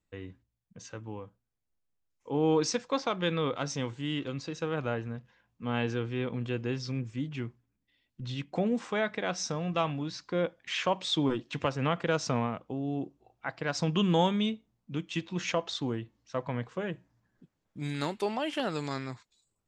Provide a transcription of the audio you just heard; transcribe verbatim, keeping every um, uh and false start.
Aí, essa é boa. O, você ficou sabendo, assim, eu vi, eu não sei se é verdade, né? Mas eu vi um dia desses um vídeo de como foi a criação da música Chop Suey. Tipo assim, não a criação, a, o, a criação do nome do título Chop Suey. Sabe como é que foi? Não tô manjando, mano.